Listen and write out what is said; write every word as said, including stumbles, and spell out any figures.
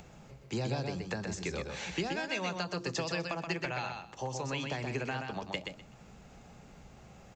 ビアガーデン行ったんですけど、ビアガーデン終わった後ってちょうど酔っ払ってるから放送のいいタイミングだなと思って。